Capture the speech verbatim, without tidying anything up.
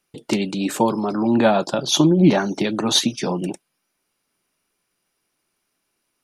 Rettili di forma allungata, somiglianti a grossi chiodi.